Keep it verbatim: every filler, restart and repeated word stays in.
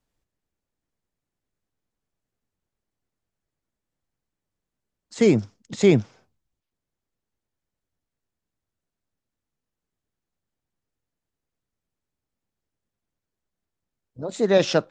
Sì, sì, non si riesce a